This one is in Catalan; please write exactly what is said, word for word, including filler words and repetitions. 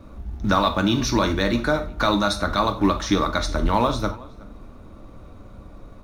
De la península Ibèrica cal destacar la col·lecció de castanyoles de